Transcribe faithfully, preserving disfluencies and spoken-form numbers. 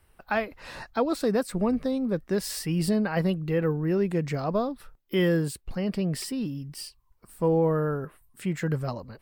I I will say that's one thing that this season I think did a really good job of is planting seeds for future development.